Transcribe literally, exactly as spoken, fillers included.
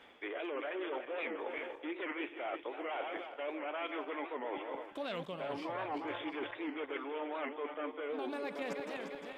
Sì, allora io vengo intervistato gratis da una radio che non conosco. Come non conosco? Da un uomo che si descrive dell'uomo alto ottanta euro. Ma me l'ha chiesto.